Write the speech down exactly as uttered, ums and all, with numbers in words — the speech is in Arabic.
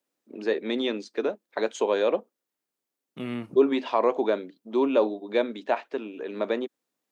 زي مينيونز كده، حاجات صغيره، امم دول بيتحركوا جنبي. دول لو جنبي تحت ال- المباني